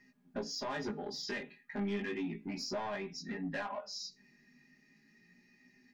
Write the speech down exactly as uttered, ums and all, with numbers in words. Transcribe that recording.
A sizable Sikh community resides in Dallas.